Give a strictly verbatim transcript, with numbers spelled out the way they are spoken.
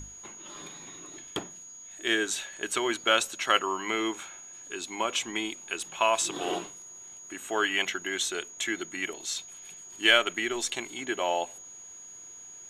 is it's always best to try to remove as much meat as possible before you introduce it to the beetles. Yeah, the beetles can eat it all,